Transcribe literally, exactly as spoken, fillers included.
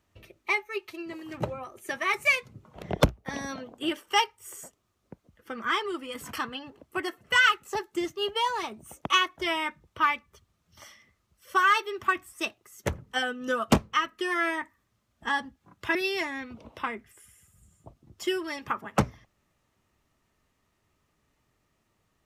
every kingdom in the world. So that's it. Um, the effects from iMovie is coming for the facts of Disney villains after part five and part six. Um, no, after um part three and part two and part one.